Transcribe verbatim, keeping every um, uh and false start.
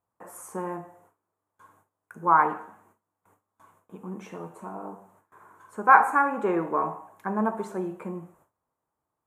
That's uh, white. It won't show at all. So that's how you do one. And then obviously you can